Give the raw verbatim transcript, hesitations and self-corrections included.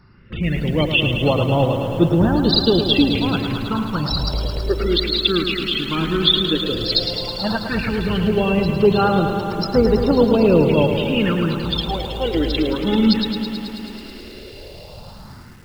Volcanic eruption in Guatemala. The ground is still too hot in some places for crews to search for survivors and victims. And officials on Hawaii's Big Island say the Kilauea volcano has destroyed hundreds more homes